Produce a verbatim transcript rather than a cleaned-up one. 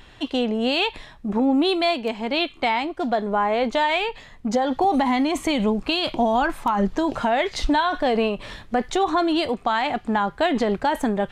के लिए भूमि में गहरे टैंक बनवाए जाए, जल को बहने से रोकें और फालतू खर्च ना करें। बच्चों, हम ये उपाय अपनाकर जल का संरक्षण